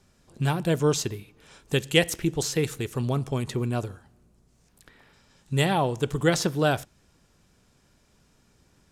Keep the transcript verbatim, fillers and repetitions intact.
not diversity, that gets people safely from one point to another. Now, the progressive left